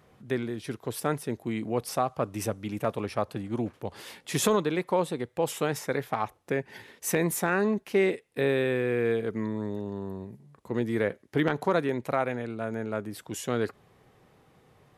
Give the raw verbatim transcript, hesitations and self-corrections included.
delle circostanze in cui WhatsApp ha disabilitato le chat di gruppo. Ci sono delle cose che possono essere fatte senza anche, eh, mh, come dire, prima ancora di entrare nella, nella discussione del